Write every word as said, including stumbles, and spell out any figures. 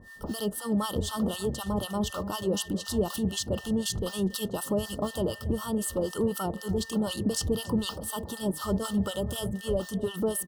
Berexău mare, Chandra, Iecea mare, Mașco, Calioș, Pișchia, Fibiș, Cărpiniș, Trenei, Chirgea, Foeni, Otelec, Iohannisfeld, Uivar, Tudești Noi, Beșchire cu Mic, Sat Chinez, Hodoni, Bărăteaz, Viret, Giulvăz,